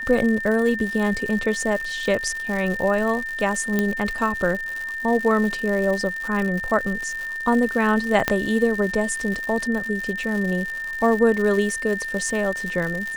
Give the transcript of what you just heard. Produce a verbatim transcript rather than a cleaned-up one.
Britain early began to intercept ships carrying oil, gasoline, and copper, all war materials of prime importance, on the ground that they either were destined ultimately to Germany or would release goods for sale to Germans.